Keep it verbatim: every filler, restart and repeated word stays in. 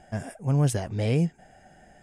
Uh, when was that? May?